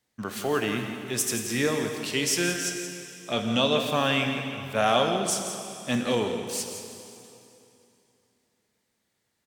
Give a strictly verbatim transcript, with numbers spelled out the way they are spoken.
Number forty is to deal with cases of nullifying vows and oaths.